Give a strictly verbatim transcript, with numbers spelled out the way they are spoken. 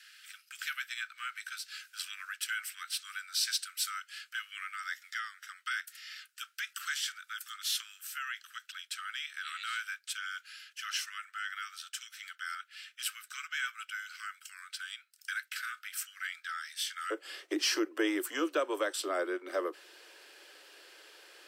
you can book everything at the moment because there's a lot of return flights not in the system, so people want to know they can go and come back. The big question that they've got to solve very quickly, Tony, and I know that uh, Josh Frydenberg and others are talking about it, is we've got to be able to do home quarantine, and it can't be fourteen days, you know. It should be, if you've double vaccinated and have a